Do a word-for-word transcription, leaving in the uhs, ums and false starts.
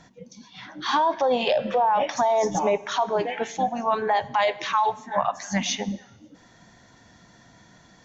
Hardly were our plans made public before we were met by powerful opposition.